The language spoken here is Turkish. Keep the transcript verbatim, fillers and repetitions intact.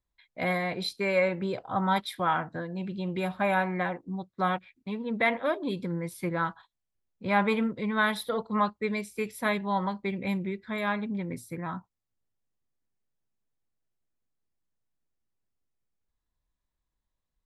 Ee, işte bir amaç vardı, ne bileyim bir hayaller, umutlar, ne bileyim ben öyleydim mesela. Ya benim üniversite okumak, bir meslek sahibi olmak benim en büyük hayalimdi mesela.